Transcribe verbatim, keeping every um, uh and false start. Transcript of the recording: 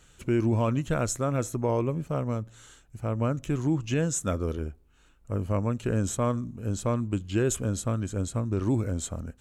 به روحانی که اصلا هست با حالا میفرمایند میفرمایند که روح جنس نداره و میفرمایند که انسان انسان به جسم انسان نیست، انسان به روح انسانه.